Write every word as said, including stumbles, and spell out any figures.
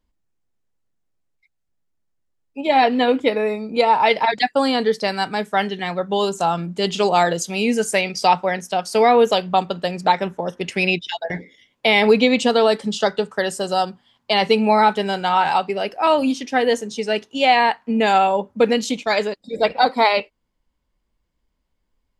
Yeah, no kidding. Yeah, I I definitely understand that. My friend and I, we're both um digital artists and we use the same software and stuff. So we're always like bumping things back and forth between each other. And we give each other like constructive criticism. And I think more often than not, I'll be like, "Oh, you should try this." And she's like, "Yeah, no." But then she tries it. She's like, "Okay."